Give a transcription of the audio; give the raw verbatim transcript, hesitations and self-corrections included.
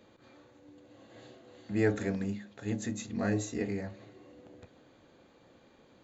ветреный тридцать седьмая серия